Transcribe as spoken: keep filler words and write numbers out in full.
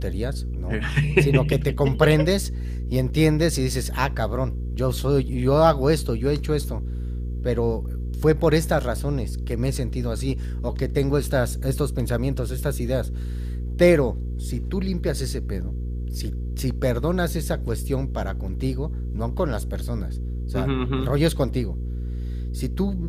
tonterías, ¿no? Sino que te comprendes y entiendes y dices, ah, cabrón, yo soy, yo hago esto, yo he hecho esto, pero fue por estas razones que me he sentido así, o que tengo estas, estos pensamientos, estas ideas. Pero si tú limpias ese pedo, si, si perdonas esa cuestión para contigo, no con las personas, o sea, uh-huh. el rollo es contigo. Si tú